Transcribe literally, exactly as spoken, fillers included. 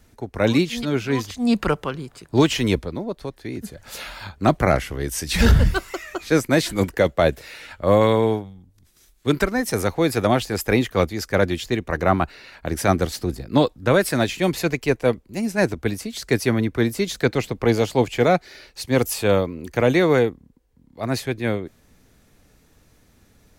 про лучше личную не, жизнь. Лучше не про политику. Лучше не про... Ну, вот, вот видите, напрашивается. Сейчас начнут копать. В интернете заходите, домашняя страничка Латвийское радио четыре, программа «Александр Студия». Но давайте начнем. Все-таки это, я не знаю, это политическая тема, не политическая. То, что произошло вчера, смерть королевы, она сегодня